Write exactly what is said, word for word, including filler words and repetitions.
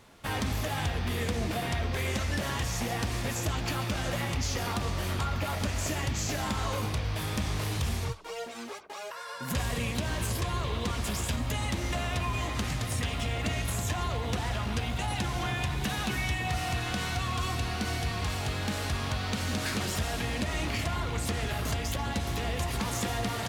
It's not confidential, I've got potential. Ready, let's roll on to something new. Taking its toll and I'm leaving without you. Cause heaven ain't close in a place like this. I'll set up